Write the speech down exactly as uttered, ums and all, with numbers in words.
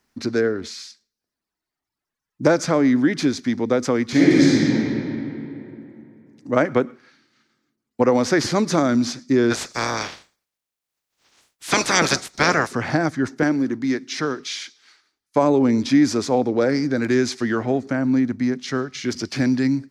to theirs. That's how he reaches people. That's how he changes people. Right? But what I want to say sometimes is, uh, sometimes it's better for half your family to be at church following Jesus all the way than it is for your whole family to be at church just attending.